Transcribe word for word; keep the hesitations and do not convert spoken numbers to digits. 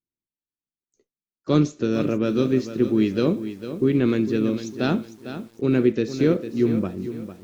Consta de rebedor-distribuïdor, cuina-menjador-estar, una habitació i un bany.